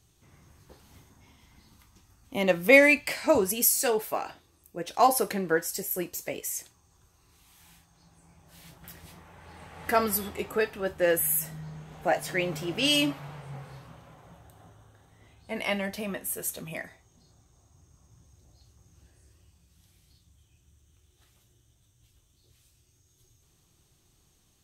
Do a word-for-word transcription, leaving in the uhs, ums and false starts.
And a very cozy sofa, which also converts to sleep space. Comes equipped with this flat screen T V, an entertainment system here.